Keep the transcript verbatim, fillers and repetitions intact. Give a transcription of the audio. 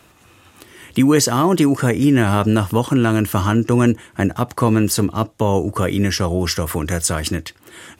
Die U S A und die Ukraine haben nach wochenlangen Verhandlungen ein Abkommen zum Abbau ukrainischer Rohstoffe unterzeichnet.